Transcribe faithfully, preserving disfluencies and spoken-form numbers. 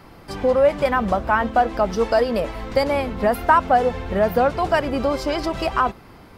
ઘુસખોરોએ તેના મકાન પર કબજો કરીને તેને રસ્તા પર રઝળતો કરી દીધો છે। જો કે આ